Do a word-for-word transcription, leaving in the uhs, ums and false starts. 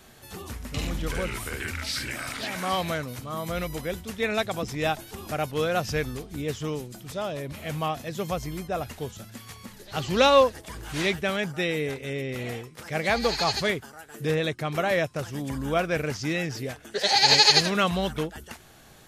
No mucho esfuerzo. Ya, más o menos, más o menos, porque él, tú tienes la capacidad para poder hacerlo y eso, tú sabes, es más, eso facilita las cosas. A su lado, directamente eh, cargando café desde el Escambray hasta su lugar de residencia eh, en una moto.